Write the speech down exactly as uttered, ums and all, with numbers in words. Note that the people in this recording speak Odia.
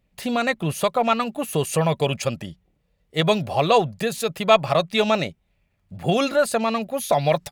ପ୍ରାର୍ଥୀମାନେ କୃଷକମାନଙ୍କୁ ଶୋଷଣ କରୁଛନ୍ତି ଏବଂ ଭଲ ଉଦ୍ଦେଶ୍ୟ ଥିବା ଭାରତୀୟମାନେ ଭୁଲ୍‌ରେ ସେମାନଙ୍କୁ ସମର୍ଥନ